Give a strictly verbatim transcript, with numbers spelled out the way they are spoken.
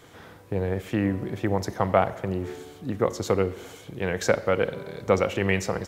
You know, if you if you want to come back, then you've you've got to sort of you know accept that it, it does actually mean something.